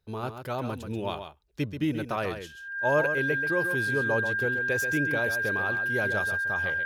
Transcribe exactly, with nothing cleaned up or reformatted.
معلومات کا مجموعہ، طبی نتائج اور الیکٹرو فزیولوجیکل ٹیسٹنگ کا استعمال کیا جا سکتا ہے۔